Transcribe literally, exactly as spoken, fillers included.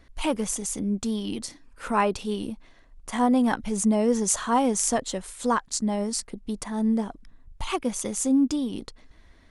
"Pegasus indeed," cried he, turning up his nose as high as such a flat nose could be turned up. "Pegasus indeed!